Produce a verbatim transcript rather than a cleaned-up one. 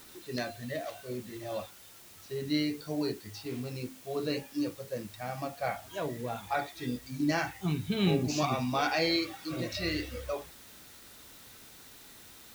fina-finai akwai da yawa, sai dai kawai ka ce mini ko zan iya kwatanta maka yawa acting ɗina, ko kuma amma ai ita ce